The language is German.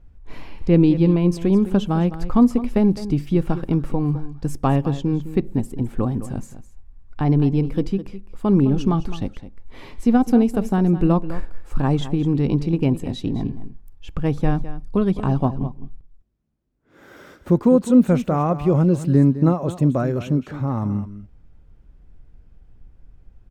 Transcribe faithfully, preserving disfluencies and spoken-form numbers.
Der Medienmainstream verschweigt konsequent die Vierfachimpfung des bayerischen Fitness-Influencers. Eine Medienkritik von Miloš Martušek. Sie war zunächst auf seinem Blog Freischwebende Intelligenz erschienen. Sprecher Ulrich Alrocken. Vor kurzem verstarb Johannes Lindner aus dem bayerischen Cham.